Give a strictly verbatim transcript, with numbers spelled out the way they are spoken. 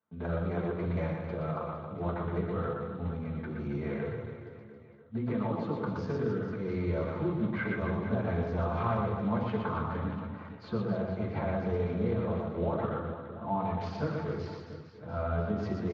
Then we are looking at uh, water vapor moving into the air. We can also consider a uh, food material that has a high moisture content so that it has a layer of water on its surface. Uh, this is a